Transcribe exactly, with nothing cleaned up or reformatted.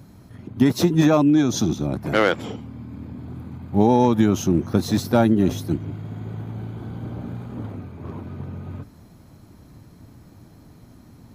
Geçince anlıyorsun zaten. Evet. Oo diyorsun, kasisten geçtim.